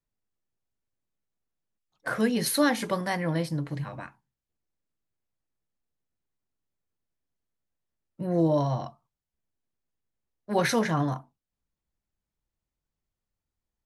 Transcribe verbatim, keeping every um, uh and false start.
可以算是绷带那种类型的布条吧。我我受伤了。